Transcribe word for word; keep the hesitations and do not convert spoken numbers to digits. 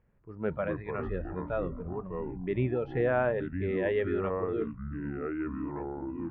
Pues me parece, me que parece no se ha acertado, pero bueno, bienvenido sea el que haya habido un acuerdo.